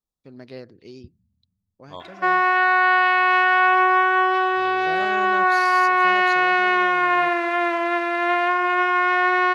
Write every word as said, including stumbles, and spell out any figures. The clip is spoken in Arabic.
في المجال إيه، آه. وهكذا يعني. فأنا بص فأنا بصراحة